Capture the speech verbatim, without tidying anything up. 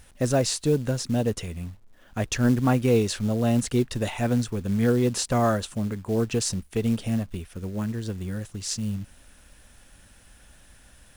As I stood thus meditating, I turned my gaze from the landscape to the heavens where the myriad stars formed a gorgeous and fitting canopy for the wonders of the earthly scene.